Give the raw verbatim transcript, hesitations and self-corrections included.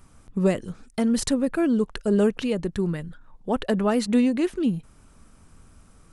Well, and Mister Wicker looked alertly at the two men. What advice do you give me?